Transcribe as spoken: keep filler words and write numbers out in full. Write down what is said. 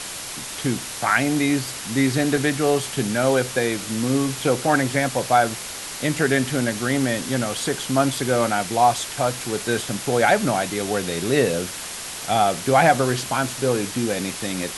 to find these these individuals, to know if they've moved. So for an example, if I've entered into an agreement, you know, six months ago and I've lost touch with this employee, I have no idea where they live. Uh, do I have a responsibility to do anything at